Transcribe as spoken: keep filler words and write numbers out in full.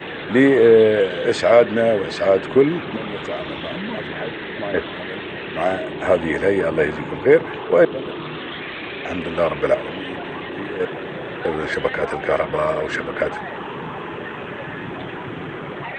لإسعادنا وإسعاد كل من يتعامل معنا، ما في حد ما يتعامل مع هذه الهيئة. الله يجزيكم خير. وأيضا الحمد لله رب العالمين في شبكات الكهرباء وشبكات